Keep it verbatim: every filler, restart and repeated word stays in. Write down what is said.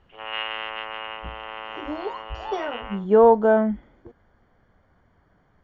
йога